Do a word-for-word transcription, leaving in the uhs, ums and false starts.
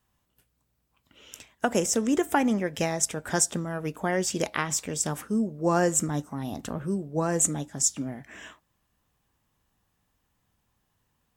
Okay, so redefining your guest or customer requires you to ask yourself, who was my client or who was my customer?